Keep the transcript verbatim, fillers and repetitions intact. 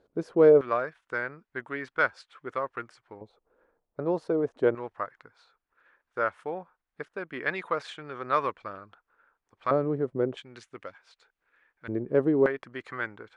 This way of life, then, agrees best with our principles, and also with general practice. Therefore, if there be any question of another plan, the plan we have mentioned is the best, and in every way to be commended.